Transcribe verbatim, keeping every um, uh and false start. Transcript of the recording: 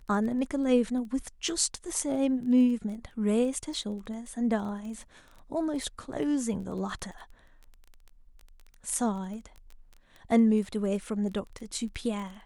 Anna Mikhaïlovna, with just the same movement, raised her shoulders and eyes, almost closing the latter, sighed, and moved away from the doctor to Pierre.